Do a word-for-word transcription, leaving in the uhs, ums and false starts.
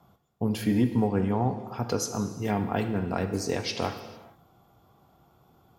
Und Philippe Morillon hat das am, ja am eigenen Leibe sehr stark